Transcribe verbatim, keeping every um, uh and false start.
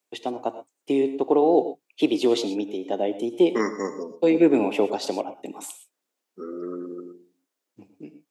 したのかっていうところを日々上司に見ていただいていて、うんうんうん、そういう部分を評価してもらってます。うーん